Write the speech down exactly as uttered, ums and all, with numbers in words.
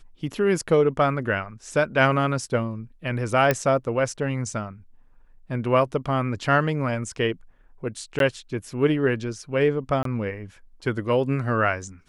He threw his coat upon the ground, sat down on a stone, and his eye sought the westering sun, and dwelt upon the charming landscape which stretched its woody ridges, wave upon wave, to the golden horizon.